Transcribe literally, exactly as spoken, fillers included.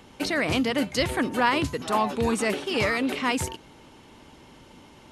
And at a different raid, the dog boys are here in case